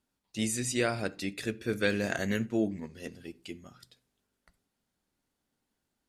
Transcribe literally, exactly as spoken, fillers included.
Dieses Jahr hat die Grippewelle einen Bogen um Henrik gemacht.